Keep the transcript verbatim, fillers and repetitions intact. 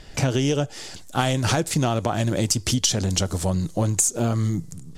Karriere ein Halbfinale bei einem A T P Challenger gewonnen. Und ähm,